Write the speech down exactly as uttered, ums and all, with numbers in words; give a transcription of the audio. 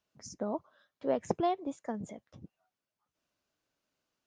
Though to explain this concept.